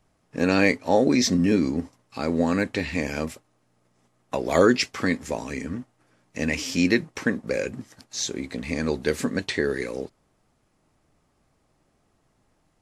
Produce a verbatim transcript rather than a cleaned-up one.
And I always knew I wanted to have a large print volume and a heated print bed so you can handle different material.